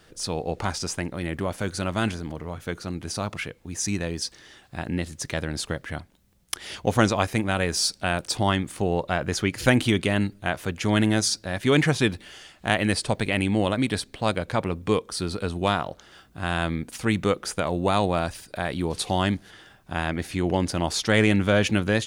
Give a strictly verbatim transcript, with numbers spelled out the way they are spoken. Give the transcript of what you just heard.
So, or pastors think, oh, you know, do I focus on evangelism or do I focus on discipleship? We see those uh, knitted together in Scripture. Well, friends, I think that is uh, time for uh, this week. Thank you again uh, for joining us. Uh, if you're interested uh, in this topic anymore, let me just plug a couple of books as, as well. Um, three books that are well worth uh, your time. Um, if you want an Australian version of this,